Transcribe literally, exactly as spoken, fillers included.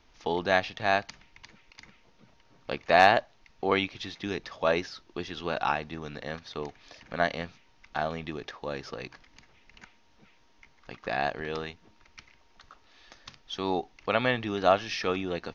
full dash attack like that, or you could just do it twice, which is what I do in the inf. So when I inf, I only do it twice, like like that, really. So what I'm gonna do is I'll just show you like a